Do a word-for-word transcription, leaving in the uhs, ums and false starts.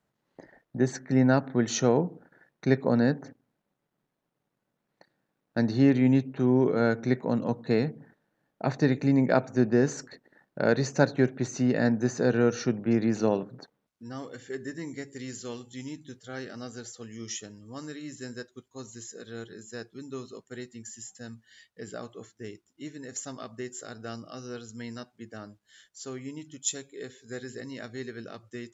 This cleanup will show. Click on it, and here you need to uh, click on OK. After cleaning up the disk, uh, restart your P C and this error should be resolved. Now, if it didn't get resolved, you need to try another solution. One reason that could cause this error is that Windows operating system is out of date. Even if some updates are done, others may not be done. So you need to check if there is any available update